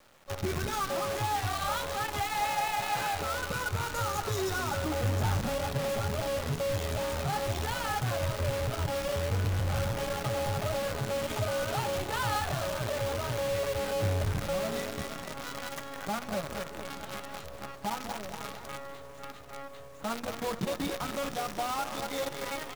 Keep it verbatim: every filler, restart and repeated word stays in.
संग कोठे दी अंदर जा बाहर के